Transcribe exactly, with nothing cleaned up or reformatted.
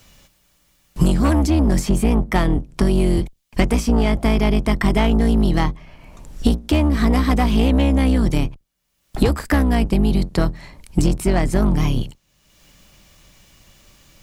日本人の自然観という私に与えられた課題の意味は一見甚だ平明なようで、よく考えてみると実は存外